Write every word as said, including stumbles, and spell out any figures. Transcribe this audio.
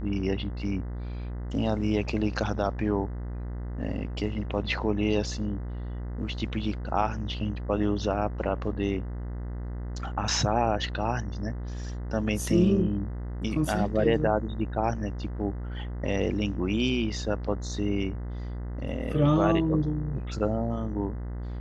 e a gente tem ali aquele cardápio é, que a gente pode escolher assim os tipos de carnes que a gente pode usar para poder assar as carnes, né? Também Sim, tem a variedade de carne, né? Tipo é, linguiça, pode ser é, frango. frango